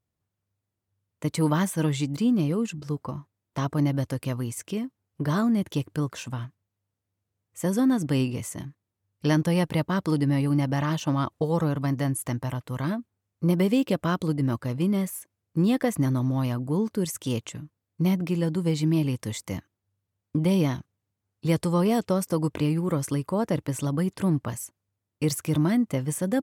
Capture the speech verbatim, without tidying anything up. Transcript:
Tačiau vasaros žydrynė jau išbluko, tapo nebe tokia vaiski, gal net kiek pilkšva. Sezonas baigėsi. Lentoje prie paplūdimio jau neberašoma oro ir vandens temperatūra, nebeveikia paplūdimio kavinės, niekas nenuomoja gultų ir skėčių, netgi ledų vežimėliai tušti. Deja, Lietuvoje atostogų prie jūros laikotarpis labai trumpas ir Skirmantė visada